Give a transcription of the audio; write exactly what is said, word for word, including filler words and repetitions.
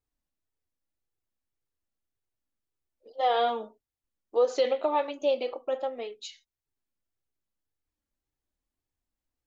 Não, você nunca vai me entender completamente.